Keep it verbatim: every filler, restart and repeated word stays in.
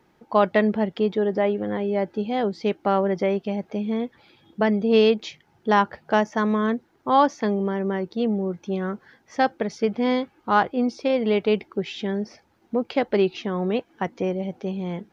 Cotton भर के जो रजाई बनाई जाती है उसे पाव रजाई कहते हैं। बंधेज, लाख का सामान और संगमरमर की मूर्तियाँ सब प्रसिद्ध हैं और इनसे रिलेटेड क्वेश्चंस मुख्य परीक्षाओं में आते रहते हैं।